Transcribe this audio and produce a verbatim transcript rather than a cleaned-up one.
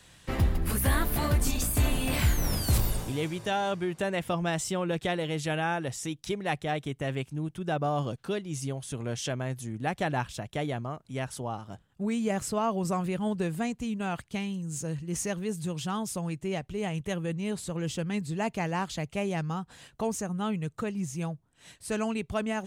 Vos infos d'ici. Il est huit heures, bulletin d'information locale et régionale. C'est Kim Lacaille qui est avec nous. Tout d'abord, collision sur le chemin du Lac-à-l'Arche à Caillaman hier soir. Oui, hier soir, aux environs de vingt et une heures quinze, les services d'urgence ont été appelés à intervenir sur le chemin du Lac-à-l'Arche à Caillaman concernant une collision. Selon les premières